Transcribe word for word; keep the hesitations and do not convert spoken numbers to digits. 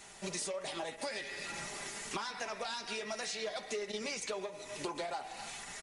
muddi soo dhaxmaray ku xid maantana go'aankii madashii xogteedii miiska uga dulgeeraan